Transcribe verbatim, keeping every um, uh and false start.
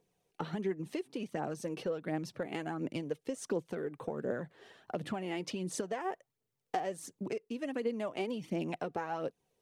one hundred fifty thousand kilograms per annum in the fiscal third quarter of twenty nineteen. So that, as even if I didn't know anything about